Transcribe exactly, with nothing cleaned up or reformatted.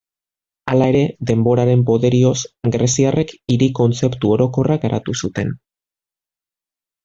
Hala ere, denboraren poderioz, greziarrek hiri-kontzeptu orokorra garatu zuten.